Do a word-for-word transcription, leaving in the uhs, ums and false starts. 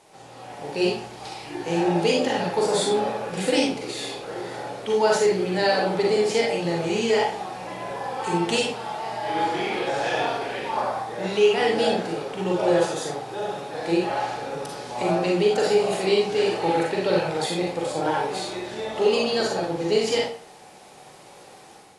¿Okay? En ventas las cosas son diferentes. Tú vas a eliminar la competencia en la medida en que legalmente tú lo puedas hacer. ¿Okay? En, en ventas es diferente con respecto a las relaciones personales. Tú eliminas a la competencia